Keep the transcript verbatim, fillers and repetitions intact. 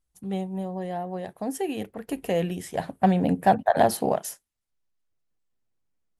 Me, me voy a, voy a conseguir porque qué delicia. A mí me encantan las uvas.